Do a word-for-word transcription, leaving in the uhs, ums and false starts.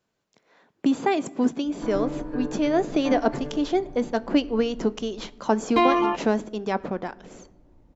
besides boosting sales retailers say the application is a quick way to gauge consumer interest in their products